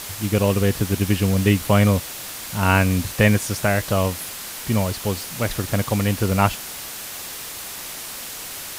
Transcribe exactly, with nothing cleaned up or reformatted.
you get all the way to the Division One league final, and then it's the start of, you know, I suppose Wexford kind of coming into the national.